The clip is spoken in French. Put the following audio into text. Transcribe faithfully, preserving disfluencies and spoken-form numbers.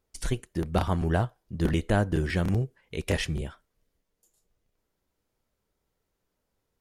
District de Baramulla de l'État de Jammu-et-Cachemire.